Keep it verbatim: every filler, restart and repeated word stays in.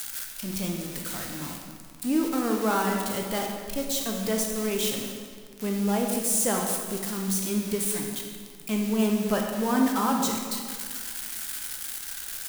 continued the cardinal. You are arrived at that pitch of desperation when life itself becomes indifferent, and when but one object